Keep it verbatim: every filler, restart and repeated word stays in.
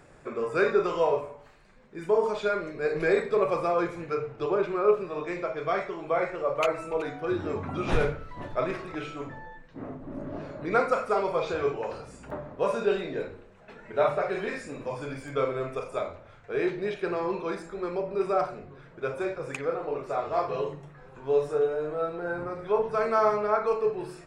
Und der Seite darauf ist Baruch Hashem, mir hebt auf das Aufen, der Rosh mir öffnen, soll gehen Tag weiter und weiter, aber ist mal in Teure und Kedusche, eine lichtige Stunde. Wie nennt sich zusammen auf Hashem und Broches? Was ist der Ingen? Wir darf da wissen, was ist die Sibbe, wir nehmen sich zusammen. Weil eben nicht genau irgendwo ist, kommen moderne Sachen. Wir erzählt, dass sie gewinnen mal auf seinen Rabel, was man gewollt sein, ein Agotobus.